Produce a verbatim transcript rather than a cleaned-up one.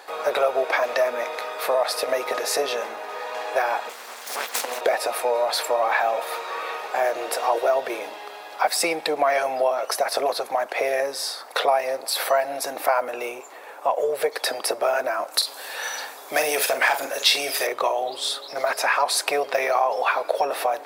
a global pandemic for us to make a decision that better for us, for our health and our well-being. I've seen through my own works that a lot of my peers, clients, friends and family are all victim to burnout. Many of them haven't achieved their goals, no matter how skilled they are or how qualified